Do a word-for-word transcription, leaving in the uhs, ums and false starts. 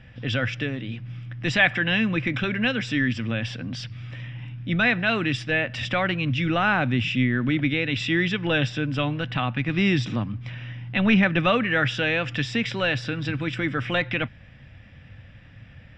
is our study. This afternoon, we conclude another series of lessons. You may have noticed that starting in July this year, we began a series of lessons on the topic of Islam. And we have devoted ourselves to six lessons in which we've reflected